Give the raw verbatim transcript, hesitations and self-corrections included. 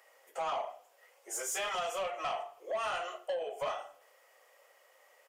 power is the same as what now? one over